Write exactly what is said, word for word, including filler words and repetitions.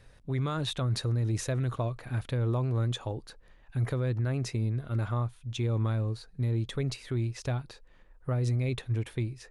We marched on till nearly seven o'clock after a long lunch halt and covered nineteen and a half geo miles, nearly twenty-three stat, rising eight hundred feet.